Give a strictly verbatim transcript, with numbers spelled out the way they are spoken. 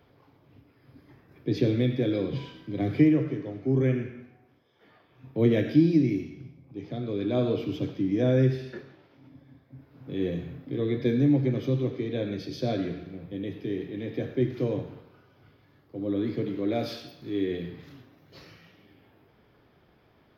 especialmente a los granjeros que concurren hoy aquí, dejando de lado sus actividades, eh, pero que entendemos que nosotros que era necesario, ¿no? en, este, en este aspecto, como lo dijo Nicolás, eh,